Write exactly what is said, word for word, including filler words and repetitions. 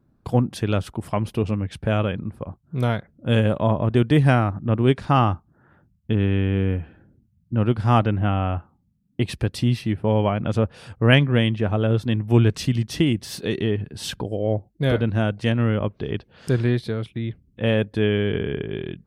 grund til at skulle fremstå som eksperter indenfor. Nej. Øh, og, og det er jo det her, når du ikke har øh, når du ikke har den her ekspertise i forvejen. Altså Rank Ranger har lavet sådan en volatilitets-score øh, ja. på den her January update. Det læste jeg også lige. At øh,